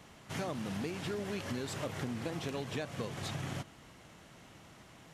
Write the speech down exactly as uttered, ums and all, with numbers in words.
become the major weakness of conventional jet boats.